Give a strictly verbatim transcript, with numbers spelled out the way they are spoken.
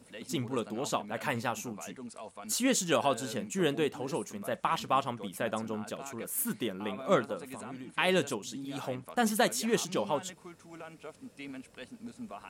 进步了多少？来看一下数据。七月十九号之前，巨人队投手群在八十八场比赛当中缴出了 四点零二 的防御率，挨了九十一轰。但是在七月十九号之